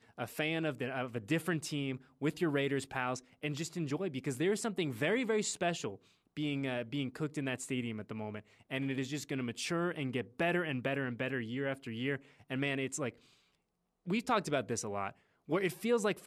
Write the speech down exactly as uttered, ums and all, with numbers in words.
a fan of, the, of a different team with your Raiders pals and just enjoy, because there is something very, very special being uh, being cooked in that stadium at the moment. And it is just going to mature and get better and better and better year after year. And, man, it's like we've talked about this a lot, where it feels like